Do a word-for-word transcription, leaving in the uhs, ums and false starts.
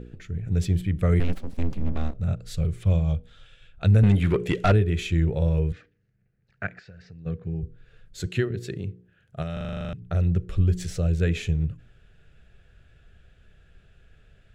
and there seems to be very little thinking about that so far. And then you've got the added issue of access and local security uh, and the politicization